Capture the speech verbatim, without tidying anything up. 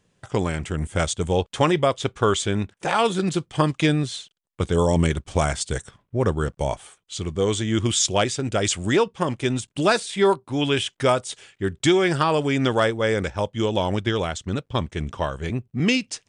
Jack-o'-lantern festival, twenty bucks a person, thousands of pumpkins, but they were all made of plastic. What a ripoff. So to those of you who slice and dice real pumpkins, bless your ghoulish guts. You're doing Halloween the right way, and to help you along with your last-minute pumpkin carving, meet